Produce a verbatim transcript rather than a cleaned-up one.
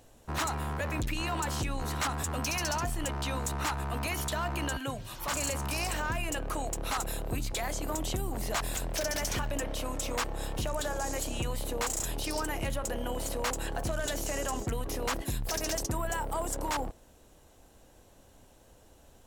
Huh, rapping P on my shoes, huh, don't get lost in the juice, huh, don't get stuck in the loop, fuck it, let's get high in the coupe, huh, which gas you gon' choose, uh, told her let's hop in the choo-choo, show her the line that she used to, she wanna edge up the news too, I told her let's set it on Bluetooth, fuck it, let's do it like old school.